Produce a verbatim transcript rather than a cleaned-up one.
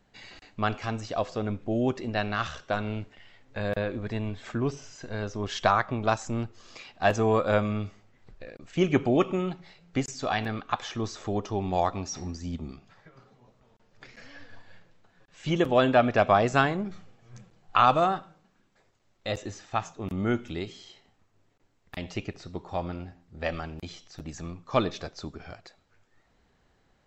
Man kann sich auf so einem Boot in der Nacht dann äh, über den Fluss äh, so starken lassen. Also ähm, viel geboten bis zu einem Abschlussfoto morgens um sieben. Viele wollen da mit dabei sein, aber es ist fast unmöglich, ein Ticket zu bekommen, wenn man nicht zu diesem College dazugehört.